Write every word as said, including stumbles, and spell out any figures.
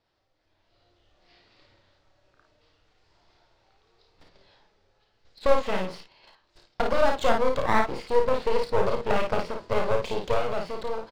सो so friends, अगर आप चाहो तो आप इसके ऊपर फेस पाउडर अप्लाई कर सकते हो, ठीक है। वैसे तो